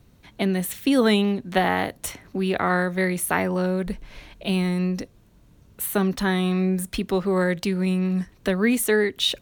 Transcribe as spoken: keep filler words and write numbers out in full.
And this feeling that we are very siloed, and sometimes people who are doing the research